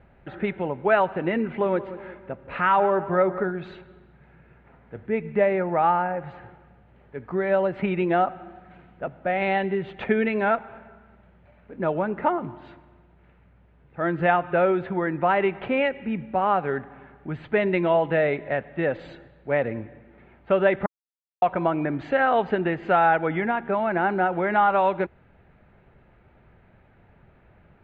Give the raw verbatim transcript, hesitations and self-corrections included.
people of wealth and influence, the power brokers. The big day arrives. The grill is heating up. The band is tuning up. But no one comes. Turns out those who were invited can't be bothered with spending all day at this wedding. So they talk among themselves and decide, well, you're not going, I'm not, we're not all going.